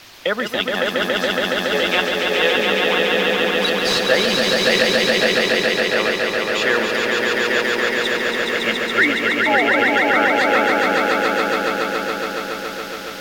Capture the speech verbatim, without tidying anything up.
Everything. Share with you.